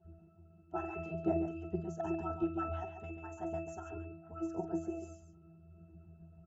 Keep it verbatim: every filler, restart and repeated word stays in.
But I did get you because I thought you might have been my second son who is overseas.